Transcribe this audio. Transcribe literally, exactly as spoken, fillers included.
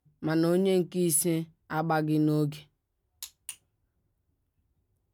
mana onye nke ise agbaghị n'oge.